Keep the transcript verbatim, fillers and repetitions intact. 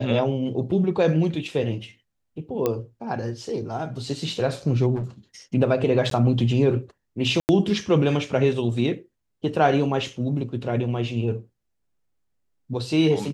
É um, o público é muito diferente. E, pô, cara, sei lá, você se estressa com o jogo, ainda vai querer gastar muito dinheiro. Eles tinham outros problemas para resolver que trariam mais público e trariam mais dinheiro. Você